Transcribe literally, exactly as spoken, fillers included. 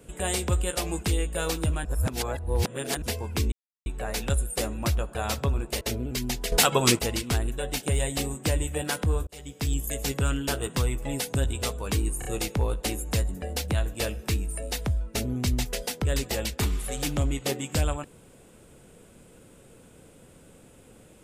Kai bokero muke ka unyama tasamwa ko beran ko bini kai losu sem motoka bomunu kedi abomunu kedi man don't care you girl even a ko kedi peace if you don't love a boy please don't go police so report this dead man girl girl please mm, girl girl please you know me baby girl I want